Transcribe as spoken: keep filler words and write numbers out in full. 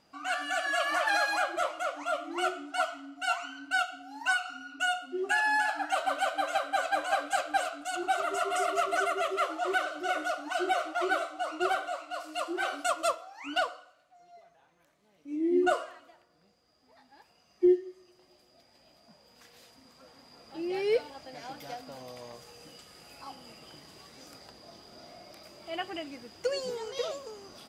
Enak udah gitu. Tuing, tuing.